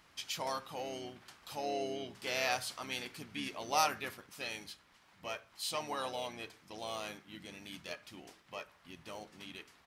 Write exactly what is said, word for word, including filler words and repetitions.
charcoal, coal, gas. I mean, it could be a lot of different things, but somewhere along the, the line, you're going to need that tool, but you don't need it